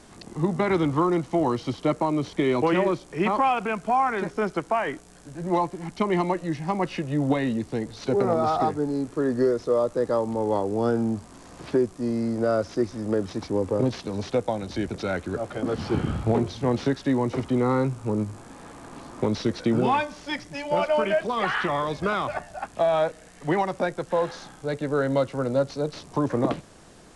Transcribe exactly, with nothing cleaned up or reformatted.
Who better than Vernon Forrest to step on the scale? Well, Tell he, us he's how, probably been part of it since the fight. Well, tell me how much you how much should you weigh? You think stepping well, on the scale? I've been eating pretty good, so I think I'm about one fifty-nine, sixty, maybe sixty-one pounds. Let's, let's step on and see if it's accurate. Okay, let's see. One, one sixty, one fifty-nine, one, one sixty-one. one sixty-one. That's pretty close, guy. Charles. Now, uh, we want to thank the folks. Thank you very much, Vernon. That's that's proof enough.